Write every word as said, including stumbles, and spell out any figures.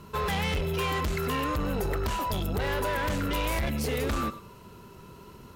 Make it through, whether near to